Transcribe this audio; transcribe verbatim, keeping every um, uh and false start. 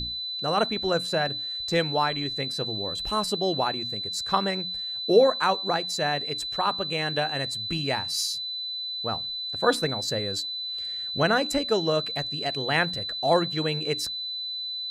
Now, a lot of people have said, Tim, why do you think civil war is possible? Why do you think it's coming? Or outright said it's propaganda and it's B S. Well, the first thing I'll say is when I take a look at The Atlantic arguing it's